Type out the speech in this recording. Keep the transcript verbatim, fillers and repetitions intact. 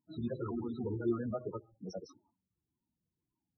Sindikatu egongo ditu boluntarioren bat topat dezakezu.